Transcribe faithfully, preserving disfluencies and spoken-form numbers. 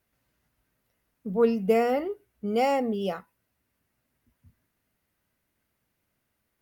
بلدان نامية.